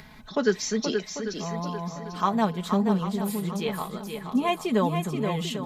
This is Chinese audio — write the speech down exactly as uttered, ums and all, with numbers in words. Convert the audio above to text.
或者慈姐，慈姐，慈姐。好，那我就称呼您是慈姐好了。您还记得我们怎么认识吗？